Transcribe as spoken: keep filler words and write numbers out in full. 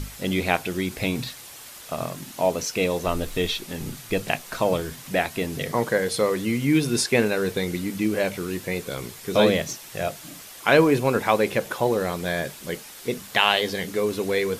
and you have to repaint um, all the scales on the fish and get that color back in there. Okay, so you use the skin and everything, but you do have to repaint them. Cause oh, I, yes. Yep. I always wondered how they kept color on that. Like, it dies and it goes away with